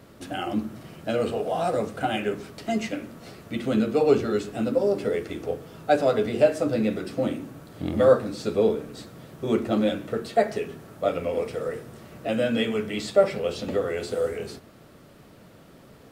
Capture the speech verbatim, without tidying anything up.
town, and there was a lot of kind of tension between the villagers and the military people. I thought if you had something in between, mm-hmm. American civilians who would come in protected by the military, and then they would be specialists in various areas.